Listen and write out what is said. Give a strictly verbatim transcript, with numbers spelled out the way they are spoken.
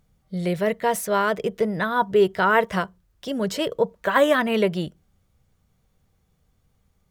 Liver का स्वाद इतना बेकार था कि मुझे उबकाई आने लगी।